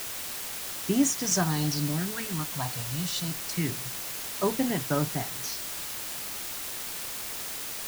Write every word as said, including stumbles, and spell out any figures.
These designs normally look like a U-shaped tube, open at both ends.